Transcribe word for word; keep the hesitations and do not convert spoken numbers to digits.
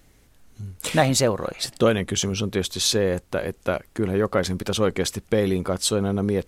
näihin seuroihin? Toinen kysymys on tietysti se, että, että kyllähän jokaisen pitäisi oikeasti peiliin katsoen aina miettiä,